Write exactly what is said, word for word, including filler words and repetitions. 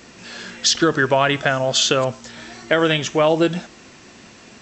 screw up your body panel. So everything's welded.